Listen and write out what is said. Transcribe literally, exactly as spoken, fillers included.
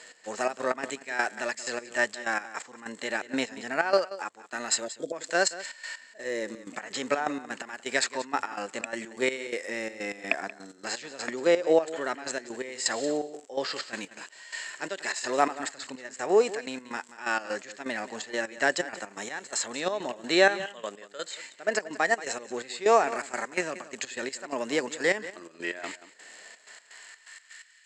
abordar la problemàtica de l'accés a l'habitatge a Formentera més en general, aportant les seves propostes, per exemple, amb temàtiques com el tema del lloguer, les ajudes al lloguer o els programes de lloguer segur o sostenible. En tot cas, saludem els nostres convidats d'avui. Tenim justament el conseller d'Habitatge, Artur Mayans, de Sa Unió. Molt bon dia. Molt bon dia a tots. També ens acompanya des de l'oposició en Rafa Ramírez, del Partit Socialista. Molt bon dia, conseller. Molt bon dia.